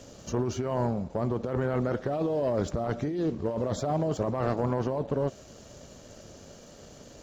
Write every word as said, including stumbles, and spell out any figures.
Solución, cuando termine el mercado, está aquí, lo abrazamos, trabaja con nosotros.